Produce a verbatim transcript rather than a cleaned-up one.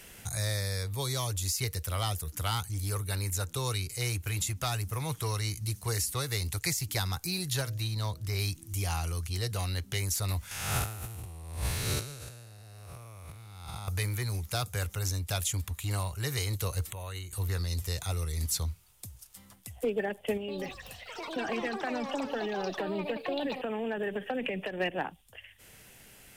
Eh, voi oggi siete tra l'altro tra gli organizzatori e i principali promotori di questo evento che si chiama Il Giardino dei Dialoghi. Le donne pensano. Benvenuta per presentarci un pochino l'evento e poi ovviamente a Lorenzo. Sì, grazie mille. No, in realtà non sono solo gli organizzatori, sono una delle persone che interverrà.